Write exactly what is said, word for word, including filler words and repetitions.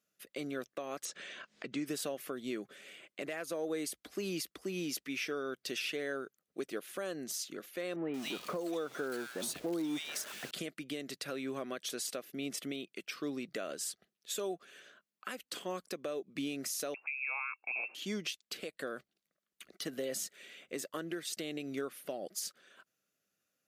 in your thoughts. I do this all for you. And as always, please, please be sure to share with your friends, your family, your coworkers, employees. I can't begin to tell you how much this stuff means to me. It truly does. So I've talked about being self. Huge ticker to this is understanding your faults.